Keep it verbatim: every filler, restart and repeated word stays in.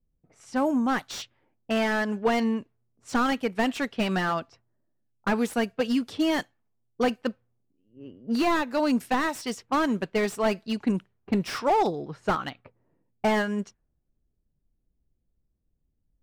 so much. And when Sonic Adventure came out, I was like, but you can't, like, the, yeah, going fast is fun, but there's, like, you can control Sonic. And